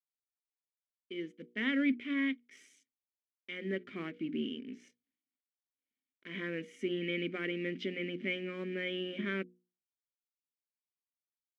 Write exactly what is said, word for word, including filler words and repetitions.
is the battery packs and the coffee beans. I haven't seen anybody mention anything on the how